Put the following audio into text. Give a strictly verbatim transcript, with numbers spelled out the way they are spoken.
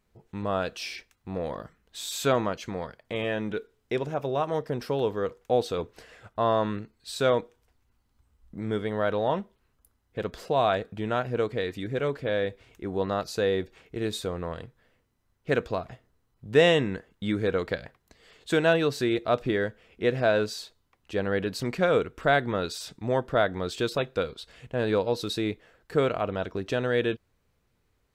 much more. So much more. And able to have a lot more control over it also. Um, so, moving right along. Hit apply. Do not hit OK. If you hit OK, it will not save. It is so annoying. Hit apply. Then you hit OK. So now you'll see up here, it has generated some code. Pragmas. More pragmas, just like those. Now you'll also see code automatically generated.